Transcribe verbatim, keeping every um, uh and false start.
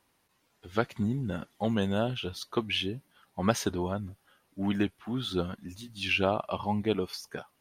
Vaknine emménage à Skopje en Macédoine où il épouse Lidija Rangelovska.